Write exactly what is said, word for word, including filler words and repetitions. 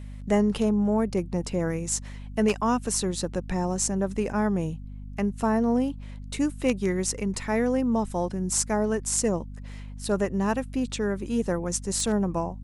Then came more dignitaries, and the officers of the palace and of the army, and finally two figures entirely muffled in scarlet silk, so that not a feature of either was discernible.